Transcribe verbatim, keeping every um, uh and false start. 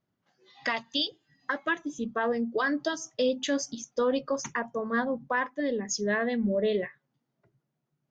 Katy ha participado en cuantos hechos históricos ha tomado parte de la ciudad de Morella.